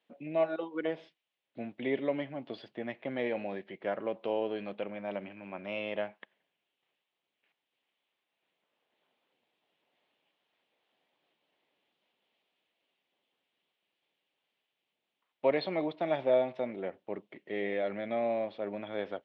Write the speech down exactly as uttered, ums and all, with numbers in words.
no logres cumplir lo mismo, entonces tienes que medio modificarlo todo y no termina de la misma manera. Por eso me gustan las de Adam Sandler, porque, eh, al menos algunas de esas.